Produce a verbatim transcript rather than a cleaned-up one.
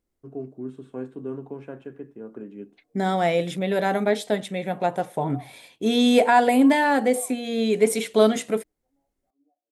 um concurso só estudando com o ChatGPT, eu acredito. Não, é, eles melhoraram bastante mesmo a plataforma. E além da, desse, desses planos